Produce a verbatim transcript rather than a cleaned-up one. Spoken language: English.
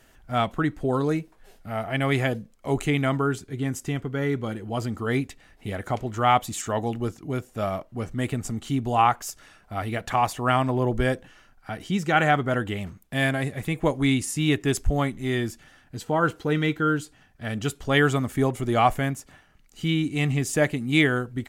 uh, pretty poorly. Uh, I know he had okay numbers against Tampa Bay, but it wasn't great. He had a couple drops. He struggled with with uh, with making some key blocks. Uh, he got tossed around a little bit. Uh, he's got to have a better game. And I, I think what we see at this point is, as far as playmakers and just players on the field for the offense, he, in his second year,